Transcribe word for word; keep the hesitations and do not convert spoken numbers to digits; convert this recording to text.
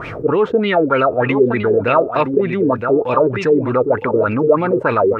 ರೋಶನಿ ಅವುಗಳ ಅಡಿಯಲ್ಲಿ ಬೆಳೆದ ಅಫ್ರಿದಿ ಮತ್ತು ಅರೌಚೌ ಬುಡಕಟ್ಟುಗಳನ್ನು ಗಮನಿಸಲಾಯಿತು.